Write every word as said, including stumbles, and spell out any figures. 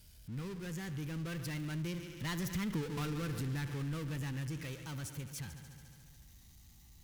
नौगजा दिगम्बर जैन मन्दिर राजस्थानको अलवर जिल्लाको नौगजा नजिकै अवस्थित छ।